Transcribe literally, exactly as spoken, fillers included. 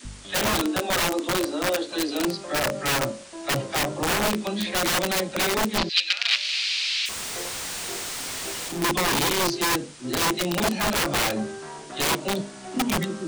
Demorava dois anos, três anos para ficar pronto, e quando chegava na empresa, eu dizia, mudou isso, e aí tem muito retrabalho. E aí, com